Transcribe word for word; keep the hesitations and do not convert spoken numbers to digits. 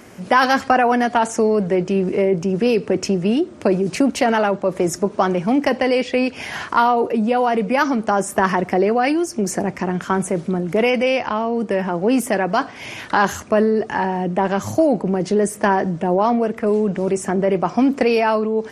دا خبرونه تاسو د ډي وی په ټي وي په یوټیوب چینل او په فیسبوک باندې هم کتلی شئ او یو ور بیا هم تاسو ته هر کله وایو موږ سره کرن خان صاحب ملګری دی او د هغوی سره به خپل دغه خوږ مجلس ته دوام ورکوو نورې سندرې به هم ترې اورو